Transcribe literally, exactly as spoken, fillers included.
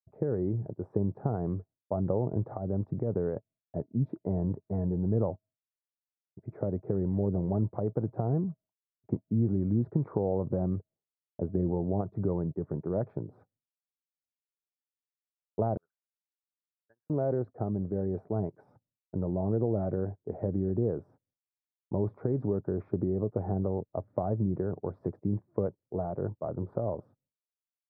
carry at the same time, bundle and tie them together at each end and in the middle. If you try to carry more than one pipe at a time, you can easily lose control of them as they will want to go in different directions. Ladder. Ladders come in various lengths, and the longer the ladder, the heavier it is. Most trades workers should be able to handle a five meter or sixteen foot ladder by themselves.